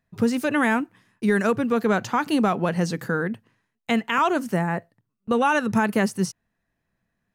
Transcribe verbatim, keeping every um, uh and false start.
pussyfooting around. You're an open book about talking about what has occurred. And out of that, a lot of the podcast this